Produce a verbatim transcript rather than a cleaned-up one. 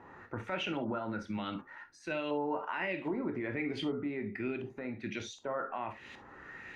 Professional Wellness Month. So I agree with you. I think this would be a good thing to just start off